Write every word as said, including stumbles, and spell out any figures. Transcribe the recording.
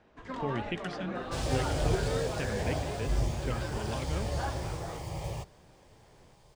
Corey Hickerson, Greg Post, Devin Baconfit, Joshua Lago.